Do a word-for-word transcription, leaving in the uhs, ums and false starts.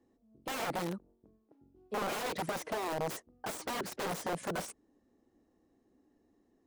Ergo, in light of this clause, a spokesperson for the